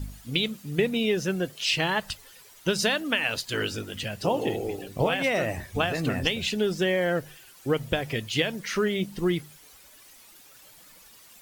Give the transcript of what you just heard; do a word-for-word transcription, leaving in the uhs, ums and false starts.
Mimi is in the chat. The Zen Master is in the chat. Told you. Oh, Blaster, oh yeah. Blaster Nation is there. Rebecca Gentry, three